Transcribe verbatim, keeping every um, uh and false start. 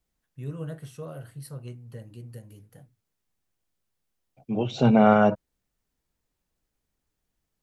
بيقولوا هناك الشقق رخيصة جدا جدا جدا. بص انا